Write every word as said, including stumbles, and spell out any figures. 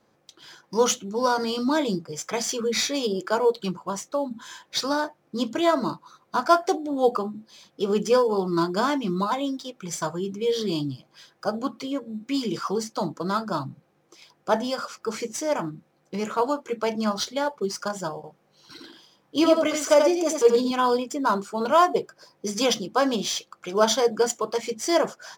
Лошадь Буланы и маленькой, с красивой шеей и коротким хвостом, шла не прямо, а как-то боком и выделывала ногами маленькие плясовые движения, как будто ее били хлыстом по ногам. Подъехав к офицерам, верховой приподнял шляпу и сказал: «Его превосходительство генерал-лейтенант фон Рабек, здешний помещик, приглашает господ офицеров